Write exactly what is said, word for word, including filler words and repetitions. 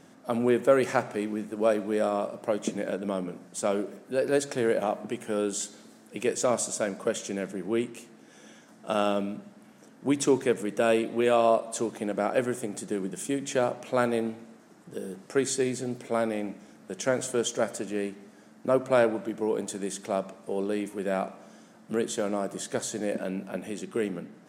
And we're very happy with the way we are approaching it at the moment. So let, let's clear it up, because it gets asked the same question every week. Um, we talk every day. We are talking about everything to do with the future, planning the pre-season, planning the transfer strategy. No player would be brought into this club or leave without Maurizio and I discussing it and, and his agreement.